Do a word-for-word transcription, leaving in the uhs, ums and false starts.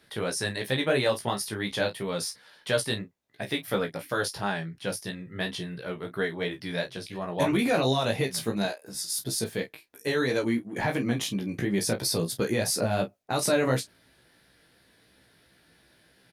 to us. And if anybody else wants to reach out to us, Justin, I think for like the first time, Justin mentioned a, a great way to do that. Just you want to walk. And we got a lot of hits from that specific area that we haven't mentioned in previous episodes. But yes, uh, outside of our